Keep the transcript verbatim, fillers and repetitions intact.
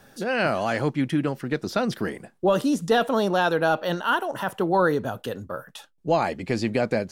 No, I hope you two don't forget the sunscreen. Well, he's definitely lathered up, and I don't have to worry about getting burnt. Why? Because you've got that